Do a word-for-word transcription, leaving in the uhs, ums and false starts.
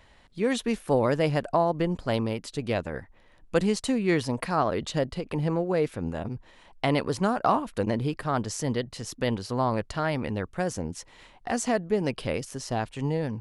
Years before, they had all been playmates together, but his two years in college had taken him away from them, and it was not often that he condescended to spend as long a time in their presence as had been the case this afternoon.